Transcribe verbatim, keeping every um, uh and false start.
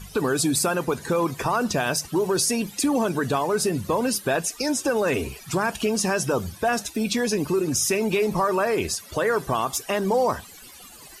Customers who sign up with code CONTEST will receive two hundred dollars in bonus bets instantly. DraftKings has the best features, including same-game parlays, player props, and more.